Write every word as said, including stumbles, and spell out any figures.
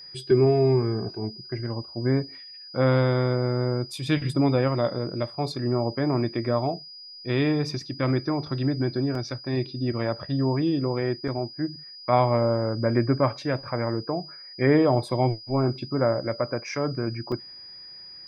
Justement, euh, attends, peut-être que je vais le retrouver. Euh, tu sais, justement, d'ailleurs, la, la France et l'Union européenne en étaient garants, et c'est ce qui permettait, entre guillemets, de maintenir un certain équilibre. Et a priori, il aurait été rompu par euh, bah, les deux parties à travers le temps, et on se renvoie un petit peu la, la patate chaude du côté